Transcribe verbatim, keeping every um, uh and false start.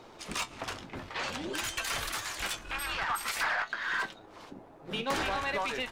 तीनों तीनों मेरे पीछे